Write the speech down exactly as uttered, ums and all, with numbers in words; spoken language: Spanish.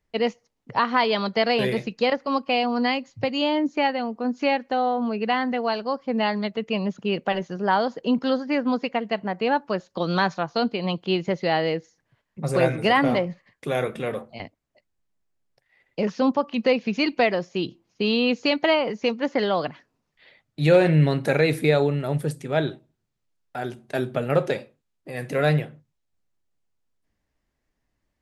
Eres, ajá, y a Monterrey. Entonces, Sí. si quieres como que una experiencia de un concierto muy grande o algo, generalmente tienes que ir para esos lados. Incluso si es música alternativa, pues con más razón tienen que irse a ciudades Más pues grandes, ajá. grandes. Claro, claro. Eh, Es un poquito difícil, pero sí, sí, siempre, siempre se logra. Yo en Monterrey fui a un, a un festival, al, al Pal Norte, en el anterior año.